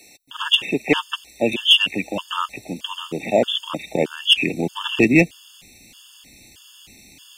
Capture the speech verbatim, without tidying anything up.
A gente tem contato com todas as rádios nas quais a gente seria.